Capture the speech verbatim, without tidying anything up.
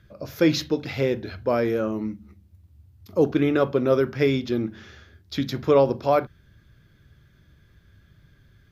a Facebook head by um, opening up another page and to, to put all the pod